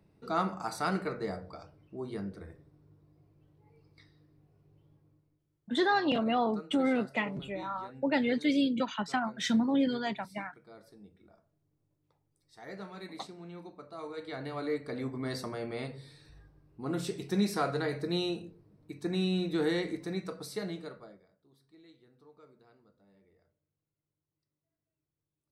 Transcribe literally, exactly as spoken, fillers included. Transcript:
काम आसान कर दे आपका, वो यंत्र है।不知道你有没有就是感觉啊，我感觉最近就好像什么东西都在涨价。शायद हमारे ऋषि मुनियों को पता होगा कि आने वाले कलयुग में समय में मनुष्य इतनी साधना, इतनी इतनी जो है इतनी तपस्या नहीं कर पाएगा, तो उसके लिए यंत्रों का विधान बताया गया।